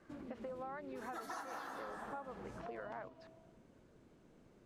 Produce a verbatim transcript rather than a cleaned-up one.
If they learn you how to sing, they will probably clear out.